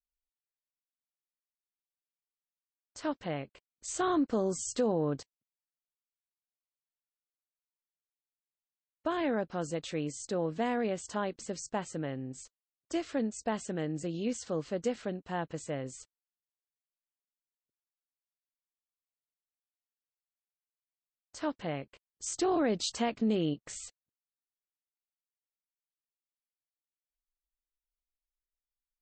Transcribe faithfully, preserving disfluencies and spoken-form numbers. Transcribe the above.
Topic: Samples stored. Biorepositories store various types of specimens. Different specimens are useful for different purposes. Topic: Storage techniques.